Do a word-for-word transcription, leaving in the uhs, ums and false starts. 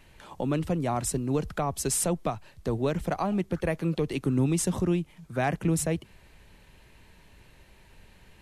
Om in vanjaar se Noord-Kaapse SOPA te hoor, veral met betrekking tot ekonomiese groei, werkloosheid